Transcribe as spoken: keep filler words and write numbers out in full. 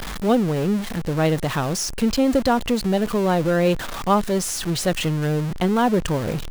One wing, at the right of the house, contained the doctor's medical library, office, reception room, and laboratory.